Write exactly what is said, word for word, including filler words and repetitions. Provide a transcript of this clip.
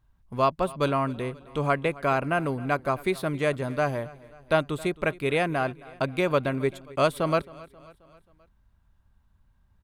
ਵਾਪਸ ਬੁਲਾਉਣ ਦੇ ਤੁਹਾਡੇ ਕਾਰਨਾਂ ਨੂੰ ਨਾਕਾਫ਼ੀ ਸਮਝਿਆ ਜਾਂਦਾ ਹੈ, ਤਾਂ ਤੁਸੀਂ ਪ੍ਰਕਿਰਿਆ ਨਾਲ ਅੱਗੇ ਵਧਣ ਵਿੱਚ ਅਸਮਰੱਥ